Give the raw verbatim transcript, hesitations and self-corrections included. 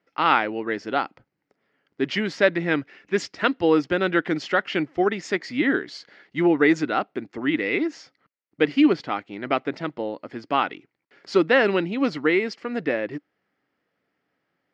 I will raise it up." The Jews said to him, "This temple has been under construction forty-six years. You will raise it up in three days?" But he was talking about the temple of his body. So then, when he was raised from the dead,